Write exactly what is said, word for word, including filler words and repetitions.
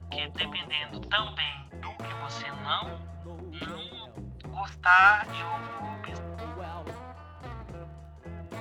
Porque dependendo também do que você não, não gostar, eu vou pensar.